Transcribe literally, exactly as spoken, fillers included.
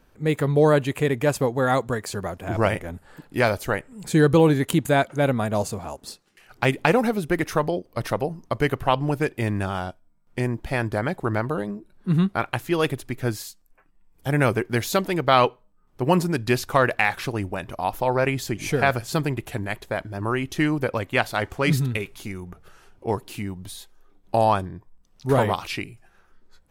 make a more educated guess about where outbreaks are about to happen right. again. Yeah, that's right. So your ability to keep that, that in mind also helps. I, I don't have as big a trouble, a trouble, a big a problem with it in uh, in pandemic, remembering. Mm-hmm. I feel like it's because, I don't know, there, there's something about the ones in the discard actually went off already, so you sure. have a, something to connect that memory to, that like, yes, I placed mm-hmm. a cube or cubes on Karachi. Right.